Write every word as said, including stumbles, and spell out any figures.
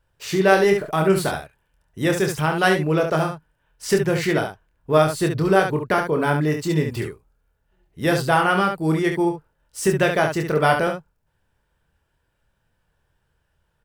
शिलालेखअनुसार यस स्थानलाई मूलतः सिद्धशिला वा सिद्धुला गुट्टाको नामले चिनिन्थ्यो। यस डाँडामा कोरिएको सिद्धका चित्रबाट